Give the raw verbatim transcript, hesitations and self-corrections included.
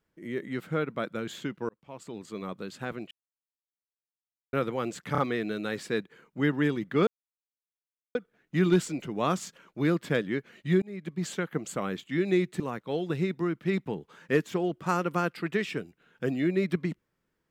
You've heard about those super apostles and others, haven't you? You know, the ones come in and they said, we're really good. You listen to us, we'll tell you, you need to be circumcised. You need to, like all the Hebrew people, it's all part of our tradition. And you need to be